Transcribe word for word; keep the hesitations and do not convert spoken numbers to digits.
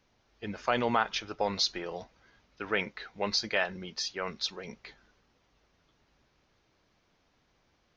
In the final match of the Bonspiel, the Rink once again meets Yount's Rink.